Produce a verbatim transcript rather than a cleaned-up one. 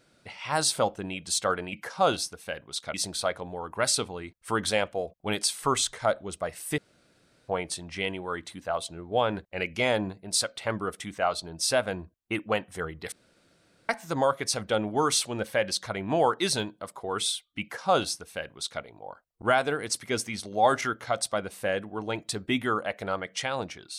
has felt the need to start a need because the Fed was cutting the easing cycle more aggressively. For example, when its first cut was by fifty points in January two thousand one, and again in September of two thousand seven, it went very different. The fact that the markets have done worse when the Fed is cutting more isn't, of course, because the Fed was cutting more. Rather, it's because these larger cuts by the Fed were linked to bigger economic challenges.